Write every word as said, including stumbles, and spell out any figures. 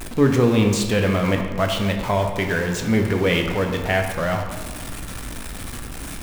Lord Julian stood a moment, watching the tall figure as it moved away toward the taffrail.